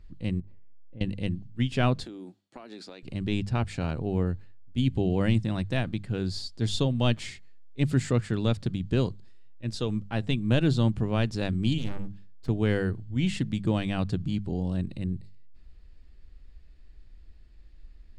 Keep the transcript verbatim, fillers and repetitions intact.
and and and reach out to projects like N B A Top Shot or Beeple or anything like that, because there's so much infrastructure left to be built. And so I think MetaZone provides that medium to where we should be going out to Beeple and and